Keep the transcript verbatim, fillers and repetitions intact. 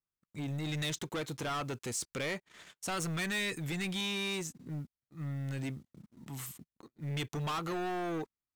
или, или нещо, което трябва да те спре. Сега за мен е винаги нали, ми е помагало